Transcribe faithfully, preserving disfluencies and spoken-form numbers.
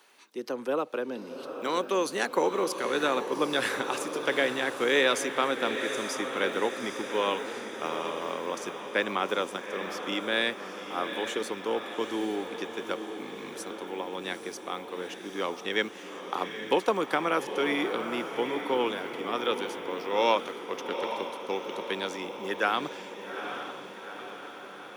Je tam veľa premenných. No to znie ako obrovská veda, ale podľa mňa asi to tak aj nejako je. Ja si pamätám, keď som si pred rokmi kupoval uh, vlastne ten madrac, na ktorom spíme a vošiel som do obchodu, kde teda um, sa to volalo nejaké spánkové štúdio a už neviem. A bol tam môj kamarát, ktorý mi ponúkol nejaký madrac. Ja som povedal, že o, tak počkaj, tak to, toľko to peňazí nedám.